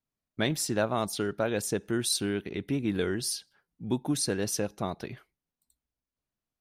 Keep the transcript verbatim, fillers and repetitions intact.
Même si l'aventure paraissait peu sûre et périlleuse, beaucoup se laissèrent tenter.